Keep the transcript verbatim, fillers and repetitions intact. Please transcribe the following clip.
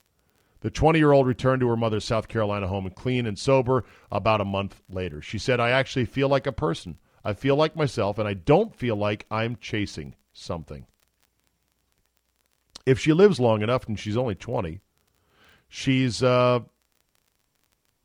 The twenty-year-old returned to her mother's South Carolina home clean and sober about a month later. She said, I actually feel like a person. I feel like myself, and I don't feel like I'm chasing something. If she lives long enough, and she's only twenty, she's uh,